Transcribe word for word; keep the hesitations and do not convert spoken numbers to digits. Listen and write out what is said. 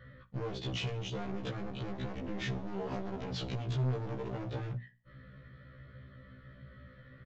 was to change that retirement plan contribution rule a little bit. So can you tell me a little bit about that?